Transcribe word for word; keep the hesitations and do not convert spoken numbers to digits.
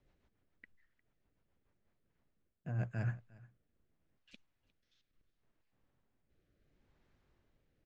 อ่าอ่า